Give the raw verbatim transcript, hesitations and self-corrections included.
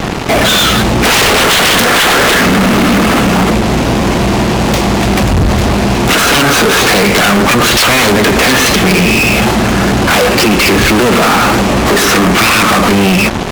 Takedown was trying to test me. I ate his liver with some broccoli.